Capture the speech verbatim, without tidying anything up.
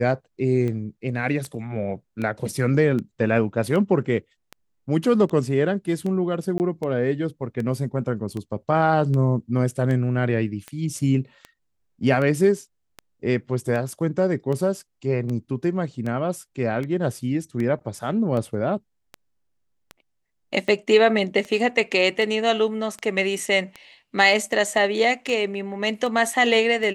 en, en áreas como la cuestión de, de la educación, porque muchos lo consideran que es un lugar seguro para ellos porque no se encuentran con sus papás, no, no están en un área ahí difícil y a veces eh, pues te das cuenta de cosas que ni tú te imaginabas que alguien así estuviera pasando a su edad. Efectivamente, fíjate que he tenido alumnos que me dicen, maestra, sabía que mi momento más alegre del